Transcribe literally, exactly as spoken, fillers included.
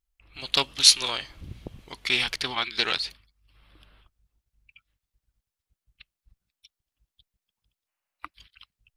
مطب صناعي. اوكي، هكتبه عندي دلوقتي.